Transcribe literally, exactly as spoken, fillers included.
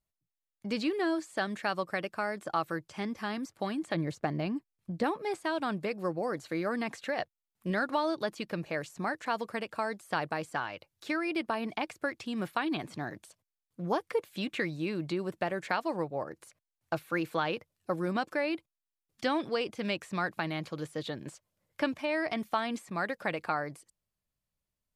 Did you know some travel credit cards offer ten times points on your spending? Don't miss out on big rewards for your next trip. NerdWallet lets you compare smart travel credit cards side by side, curated by an expert team of finance nerds. What could future you do with better travel rewards? A free flight? A room upgrade? Don't wait to make smart financial decisions. Compare and find smarter credit cards.